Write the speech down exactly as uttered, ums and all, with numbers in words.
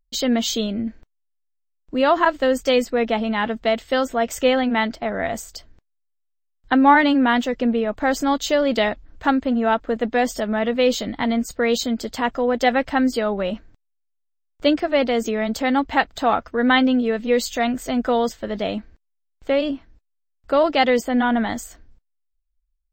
machine. We all have those days where getting out of bed feels like scaling Mount Everest. A morning mantra can be your personal cheerleader, pumping you up with a burst of motivation and inspiration to tackle whatever comes your way. Think of it as your internal pep talk, reminding you of your strengths and goals for the day. three. Goal Getters Anonymous.